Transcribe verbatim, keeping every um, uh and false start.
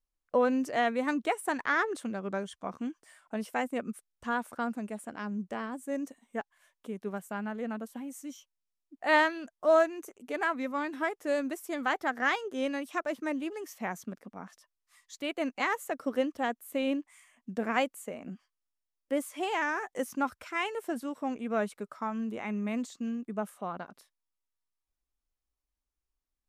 Und äh, wir haben gestern Abend schon darüber gesprochen. Und ich weiß nicht, ob ein paar Frauen von gestern Abend da sind. Ja, okay, du warst da, Annalena, das weiß ich. Ähm, und genau, wir wollen heute ein bisschen weiter reingehen. Und ich habe euch meinen Lieblingsvers mitgebracht. Steht in erster Korinther zehn, dreizehn. Bisher ist noch keine Versuchung über euch gekommen, die einen Menschen überfordert.